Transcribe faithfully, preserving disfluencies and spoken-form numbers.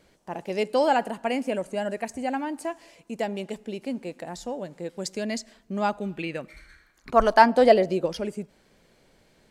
para que dé toda la transparencia a los ciudadanos de Castilla-La Mancha y también que explique en qué caso o en qué cuestiones no ha cumplido. Por lo tanto, ya les digo, solicito